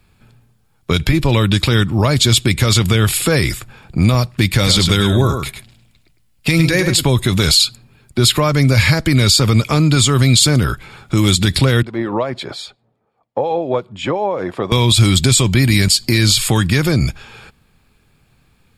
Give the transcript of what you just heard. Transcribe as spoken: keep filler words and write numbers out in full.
But people are declared righteous because of their faith, not because, because of, their, of their work. work. King, King David, David spoke of this, describing the happiness of an undeserving sinner who is declared to be righteous. Oh, what joy for those whose disobedience is forgiven.